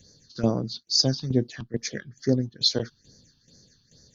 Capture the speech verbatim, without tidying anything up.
zones, sensing their temperature and feeling their surface.